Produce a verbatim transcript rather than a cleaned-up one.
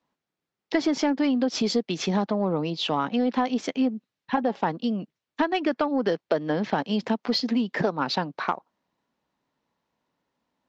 但是相对应都其实比其他动物容易抓，因为它一下一它的反应，它那个动物的本能反应，它不是立刻马上跑。